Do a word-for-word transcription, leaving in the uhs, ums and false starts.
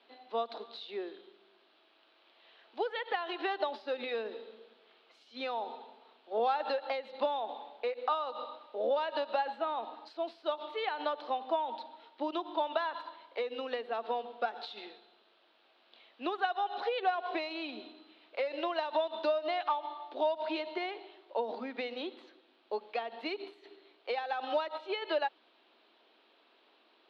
votre Dieu. Vous êtes arrivés dans ce lieu, Sihon, roi de Hesbon, et Og, roi de Bazan, sont sortis à notre rencontre pour nous combattre et nous les avons battus. Nous avons pris leur pays et nous l'avons donné en propriété aux Rubénites, aux Gadites et à la moitié de la